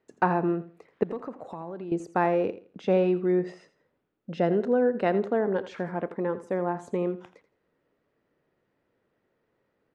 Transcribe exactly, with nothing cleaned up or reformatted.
um, the Book of Qualities by J. Ruth Gendler, Gendler, I'm not sure how to pronounce their last name.